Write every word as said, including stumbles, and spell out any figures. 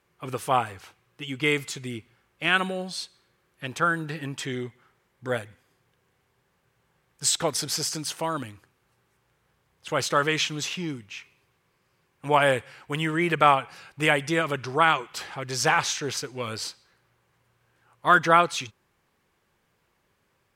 of the five that you gave to the animals and turned into bread. This is called subsistence farming. That's why starvation was huge. And why when you read about the idea of a drought, how disastrous it was. Our droughts, you